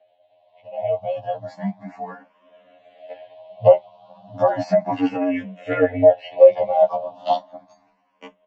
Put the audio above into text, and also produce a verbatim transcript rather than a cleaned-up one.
Should I have made that mistake before? But very simple, just very, very much like a mackerel.